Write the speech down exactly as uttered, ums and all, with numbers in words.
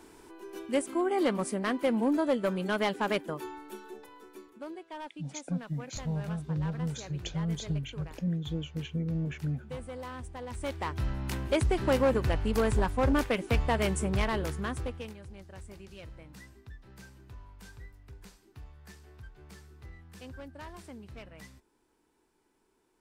Descubre el emocionante mundo del dominó de alfabeto, donde cada ficha es una puerta en nuevas palabras y habilidades de lectura. Desde la A hasta la Z. Este juego educativo es la forma perfecta de enseñar a los más pequeños mientras se divierten. Encuéntralas en Mi Ferre.